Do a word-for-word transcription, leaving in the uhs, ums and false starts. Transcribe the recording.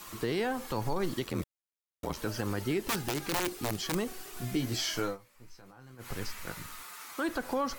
ідея того, яким можете взаємодіяти з деякими іншими, більш функціональними пристроями. Ну і також